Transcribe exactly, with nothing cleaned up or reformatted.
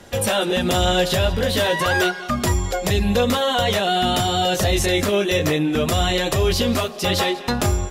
Tame ma shabrusha tame Nindo maya Sai sai kole nindo maya Goshin bakcha shai